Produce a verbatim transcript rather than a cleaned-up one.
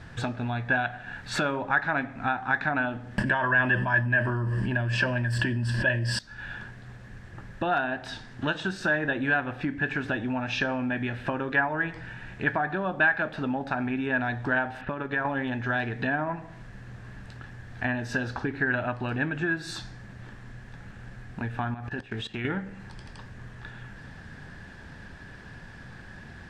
something like that. So I kind of I, I kind of got around it by never, you know, showing a student's face. But let's just say that you have a few pictures that you want to show in maybe a photo gallery. If I go back up to the multimedia and I grab photo gallery and drag it down, and it says click here to upload images. Let me find my pictures here.